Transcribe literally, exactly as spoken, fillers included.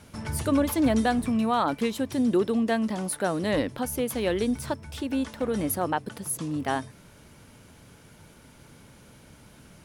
스콧 모리슨 연방 총리와 빌 쇼튼 노동당 당수가 오늘 퍼스에서 열린 첫 티비 토론에서 맞붙었습니다.